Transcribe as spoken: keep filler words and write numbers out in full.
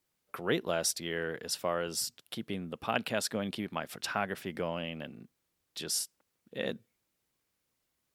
great last year as far as keeping the podcast going, keeping my photography going, and just it